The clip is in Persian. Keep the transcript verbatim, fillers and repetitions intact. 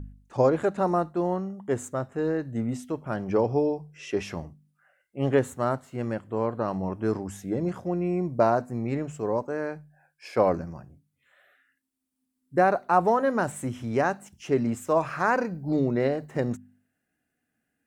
تاریخ تمدن قسمت دویست و پنجاه و ششم. این قسمت یه مقدار در مورد روسیه میخونیم، بعد میریم سراغ شارلمانی. در اوان مسیحیت کلیسا هر گونه تمثال